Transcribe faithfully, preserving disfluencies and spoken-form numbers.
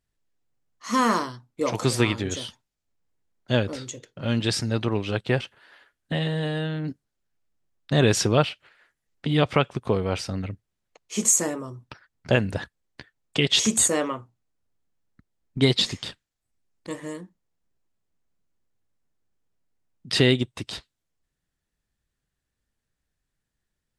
Ha, Çok yok hızlı ya önce. gidiyorsun. Evet. Önce. Öncesinde durulacak yer. Ee, Neresi var? Bir yapraklı koy var sanırım. Hiç sevmem. Ben de. Hiç Geçtik. sevmem. Geçtik. Hı hı. Şeye gittik.